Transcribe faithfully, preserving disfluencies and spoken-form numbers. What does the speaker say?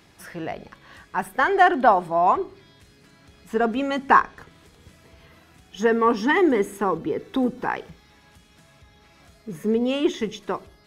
schylenia. A standardowo zrobimy tak, że możemy sobie tutaj zmniejszyć to